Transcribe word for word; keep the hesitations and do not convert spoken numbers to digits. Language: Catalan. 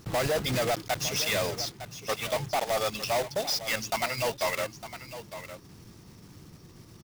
Colla d'inadaptats socials, però tothom parla de nosaltres i ens demanen autògraf.